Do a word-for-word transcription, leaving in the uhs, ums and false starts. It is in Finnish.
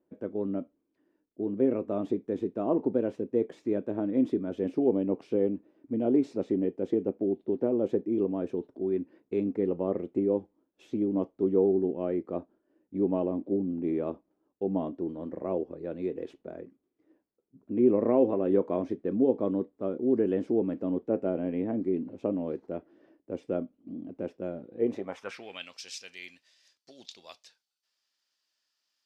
että kun, kun verrataan sitten sitä alkuperäistä tekstiä tähän ensimmäiseen suomennokseen, minä listasin, että sieltä puuttuu tällaiset ilmaisut kuin enkelvartio, siunattu jouluaika, Jumalan kunnia, oman tunnon rauha ja niin edespäin. Niilo Rauhala, joka on sitten muokannut tai uudelleen suomentanut tätä, niin hänkin sanoi, että tästä, tästä ensimmäisestä suomennoksesta niin puuttuvat